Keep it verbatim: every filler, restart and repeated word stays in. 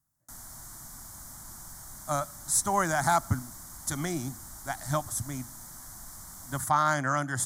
A story that happened to me that helps me define or understand